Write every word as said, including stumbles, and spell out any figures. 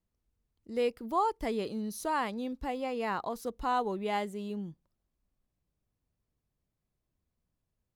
Lake Volta yɛ nsu a nyimpa yɛe a ɔso paa wɔ wiadze yi mu.